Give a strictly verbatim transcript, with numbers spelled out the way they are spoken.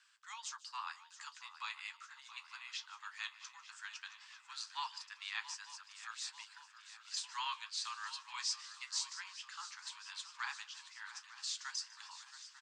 Girl's reply, accompanied by a pretty inclination of her head toward the Frenchman, was lost in the accents of the first speaker. His strong and sonorous voice, in strange contrast with his ravaged appearance and distressing color.